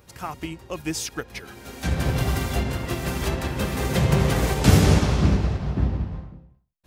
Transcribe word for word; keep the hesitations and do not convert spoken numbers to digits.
copy of this scripture.